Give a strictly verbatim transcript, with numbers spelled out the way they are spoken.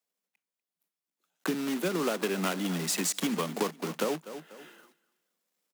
Când nivelul adrenalinei se schimbă în corpul tău,